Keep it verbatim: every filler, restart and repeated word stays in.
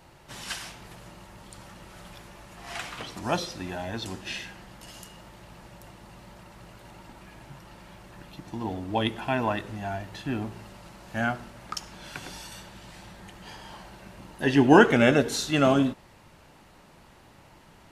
There's the rest of the eyes, which keep the little white highlight in the eye too. Yeah. As you're working it, it's, you know,